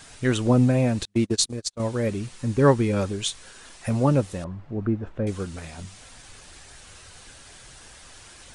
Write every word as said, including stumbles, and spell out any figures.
Here's one man to be dismissed already, and there will be others, and one of them will be the favored man.